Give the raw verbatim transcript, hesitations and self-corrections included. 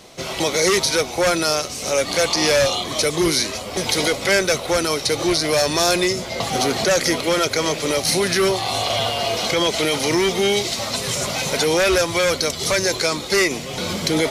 Mwaka hii tutakuwa na harakati ya uchaguzi. Tungependa kuwa na uchaguzi wa amani. Hatutaki kuona kama kuna fujo, kama kuna vurugu. Hata wale ambao watafanya kampeni tungependa